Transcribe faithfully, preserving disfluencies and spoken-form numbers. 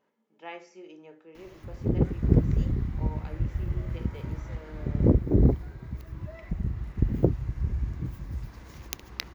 drives you in your career because you like people easy, or are you feeling that there is a